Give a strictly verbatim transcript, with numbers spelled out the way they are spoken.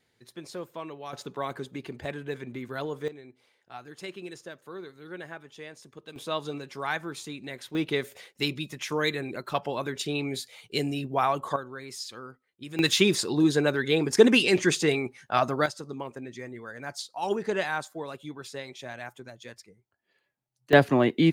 It's been so fun to watch the Broncos be competitive and be relevant, and uh, they're taking it a step further. They're going to have a chance to put themselves in the driver's seat next week if they beat Detroit and a couple other teams in the wild card race, or even the Chiefs lose another game. It's going to be interesting uh, the rest of the month into January, and that's all we could have asked for, like you were saying, Chad, after that Jets game. Definitely.